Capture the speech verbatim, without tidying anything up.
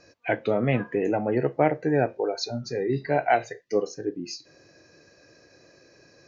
Actualmente, la mayor parte de la población se dedica al sector servicios.